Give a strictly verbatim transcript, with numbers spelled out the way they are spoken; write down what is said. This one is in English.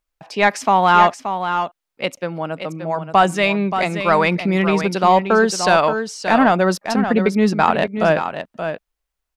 F T X fallout. fallout. It's been one of the more buzzing, more buzzing and growing and communities, growing with, developers, communities with developers. So, so I don't know. There was some pretty know, big news about it, news but, about it, but